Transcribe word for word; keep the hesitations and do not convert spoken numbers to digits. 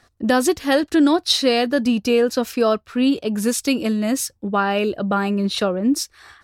Does it help to not share the details of your pre existing illness while buying insurance?